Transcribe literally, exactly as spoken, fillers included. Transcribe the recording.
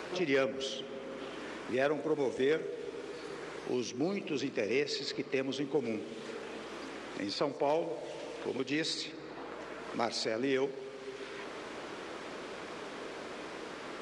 Tiramos, vieram promover os muitos interesses que temos em comum. Em São Paulo, como disse, Marcelo e eu